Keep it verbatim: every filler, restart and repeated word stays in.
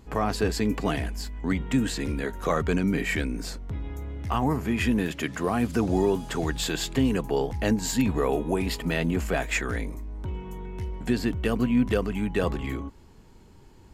processing plants, reducing their carbon emissions. Our vision is to drive the world towards sustainable and zero waste manufacturing. Visit w w w